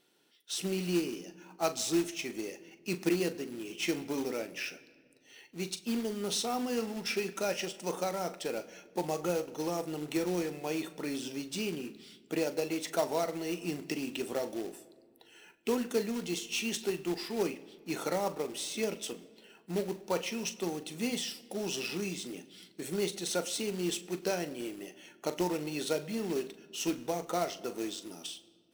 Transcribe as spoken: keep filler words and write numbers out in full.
смелее, отзывчивее и преданнее, чем был раньше. Ведь именно самые лучшие качества характера помогают главным героям моих произведений преодолеть коварные интриги врагов. Только люди с чистой душой и храбрым сердцем могут почувствовать весь вкус жизни вместе со всеми испытаниями, которыми изобилует судьба каждого из нас.